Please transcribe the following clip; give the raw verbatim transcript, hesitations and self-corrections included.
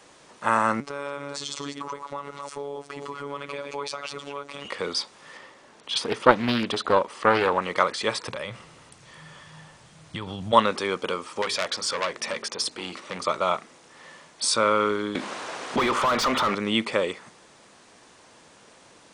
And um, this is just a really quick one for people who want to get voice actors working, because just if, like me, you just got Froyo on your Galaxy S today, you'll want to do a bit of voice acting, so like text to speak, things like that. So what you'll find sometimes in the U K